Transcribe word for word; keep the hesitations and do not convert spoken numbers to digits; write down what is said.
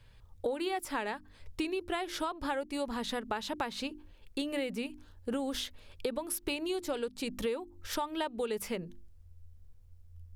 ওড়িয়া ছাড়া তিনি প্রায় সব ভারতীয় ভাষার পাশাপাশি ইংরেজি, রুশ এবং স্পেনীয় চলচ্চিত্রেও সংলাপ বলেছেন।